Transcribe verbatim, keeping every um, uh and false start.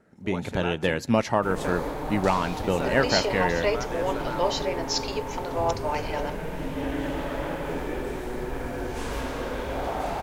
being competitive there. It's much harder for Iran to build an aircraft carrier.